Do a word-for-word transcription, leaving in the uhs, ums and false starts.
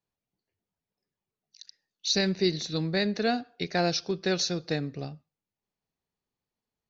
Cent fills d'un ventre, i cadascú té el seu temple.